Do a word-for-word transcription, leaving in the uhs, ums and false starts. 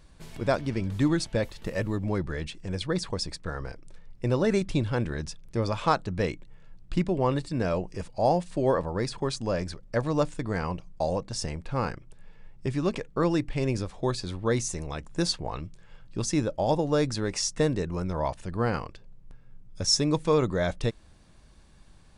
without giving due respect to Edward Muybridge and his racehorse experiment. In the late eighteen hundreds, there was a hot debate. People wanted to know if all four of a racehorse legs ever left the ground all at the same time. If you look at early paintings of horses racing like this one, you'll see that all the legs are extended when they're off the ground. A single photograph taken